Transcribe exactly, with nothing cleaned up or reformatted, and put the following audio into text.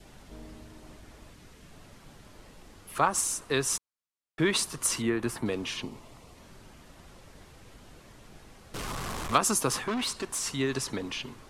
Was ist das höchste Ziel des Menschen? Was ist das höchste Ziel des Menschen?